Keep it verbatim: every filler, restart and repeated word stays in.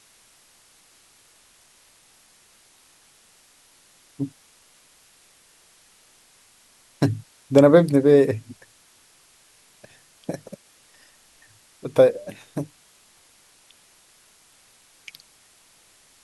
ده انا بابن بيه. طيب.